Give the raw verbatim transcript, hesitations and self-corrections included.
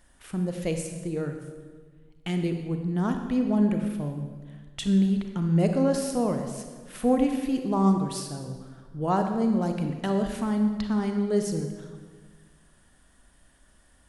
from the face of the earth, and it would not be wonderful to meet a megalosaurus forty feet long or so, waddling like an elephantine lizard